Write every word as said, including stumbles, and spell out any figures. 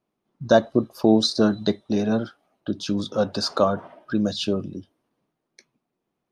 That would force the declarer to choose a discard prematurely.